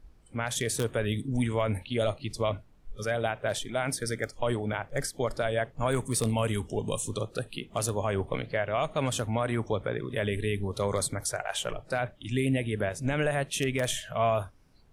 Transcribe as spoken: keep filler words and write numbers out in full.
másrésztről pedig úgy van kialakítva az ellátási lánc, hogy ezeket hajón át exportálják, a hajók viszont Mariupolból futottak ki. Azok a hajók, amik erre alkalmasak, Mariupol pedig ugye elég régóta orosz megszállás alatt áll. Így lényegében ez nem lehetséges, a